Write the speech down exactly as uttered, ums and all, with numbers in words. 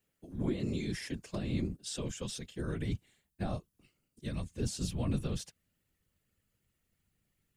when you should claim Social Security. Now, you know, this is one of those